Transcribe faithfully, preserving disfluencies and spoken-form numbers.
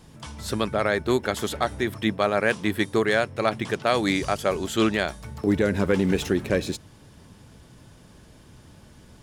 Sementara itu, kasus aktif di Ballarat di Victoria telah diketahui asal-usulnya. We don't have any mystery cases.